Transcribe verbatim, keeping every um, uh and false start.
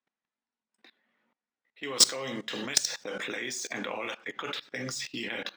He was going to miss the place and all the good things he had.